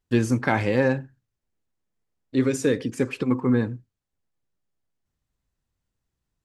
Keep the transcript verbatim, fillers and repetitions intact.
Às vezes um carré. E você, o que que você costuma comer?